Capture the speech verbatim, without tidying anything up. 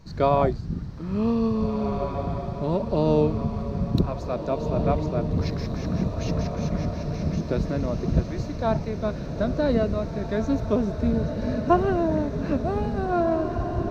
Skies. Uh-oh. Apslēpt, apslēpt, apslēpt. Tas nenotika, tas viss ir kārtībā. Tam tā jānotiek, es esmu pozitīvs.